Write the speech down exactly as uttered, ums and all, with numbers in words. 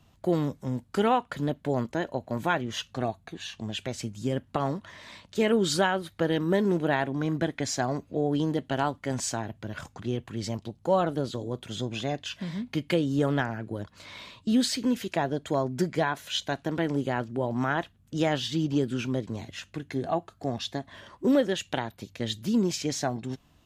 com um croque na ponta, ou com vários croques, uma espécie de arpão, que era usado para manobrar uma embarcação ou ainda para alcançar, para recolher, por exemplo, cordas ou outros objetos uhum. que caíam na água. E o significado atual de gafe está também ligado ao mar e à gíria dos marinheiros, porque, ao que consta, uma das práticas de iniciação do